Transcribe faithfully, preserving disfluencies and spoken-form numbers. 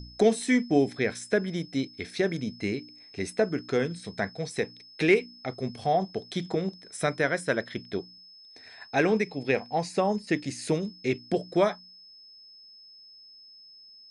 Conçus pour offrir stabilité et fiabilité, les stablecoins sont un concept clé à comprendre pour quiconque s'intéresse à la crypto. Allons découvrir ensemble ce qu'ils sont et pourquoi